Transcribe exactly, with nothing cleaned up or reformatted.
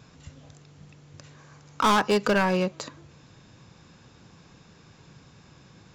а играет